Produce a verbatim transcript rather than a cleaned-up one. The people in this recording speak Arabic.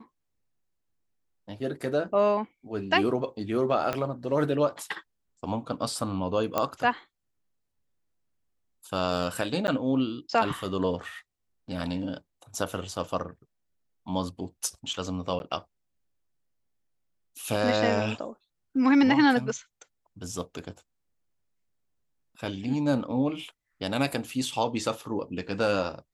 غير كده اه طيب واليورو بقى اليورو بقى اغلى من الدولار دلوقتي، فممكن اصلا الموضوع يبقى اكتر. صح فخلينا نقول ألف صح دولار يعني نسافر سفر مظبوط، مش لازم نطول قوي. مش لازم نطول، المهم ان احنا فممكن نتبسط. بالظبط كده. خلينا نقول يعني انا كان في صحابي سافروا قبل كده